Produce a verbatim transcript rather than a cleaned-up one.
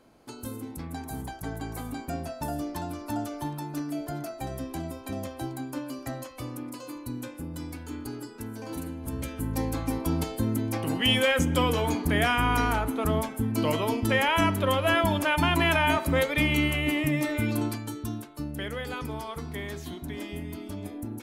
Tu vida es todo un teatro, todo un teatro de una manera febril, pero el amor que es sutil